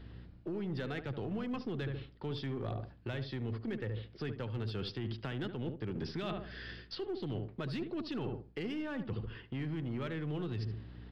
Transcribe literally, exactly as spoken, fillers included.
多いんじゃないかと思いますので、今週は来週も含めてそういったお話をしていきたいなと思ってるんですが、そもそも、まあ、人工知能 エーアイ というふうに言われるものです。